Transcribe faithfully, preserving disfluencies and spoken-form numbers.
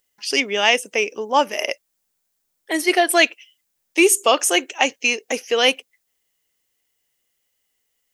actually realize that they love it. And it's because, like, these books, like, I feel, I feel like